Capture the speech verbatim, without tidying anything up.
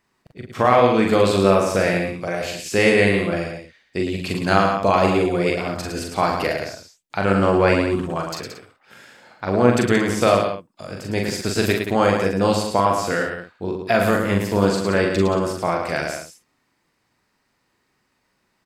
It probably goes without saying, but I should say it anyway, that you cannot buy your way onto this podcast. I don't know why you would want to. I wanted to bring this up uh, to make a specific point that no sponsor will ever influence what I do on this podcast.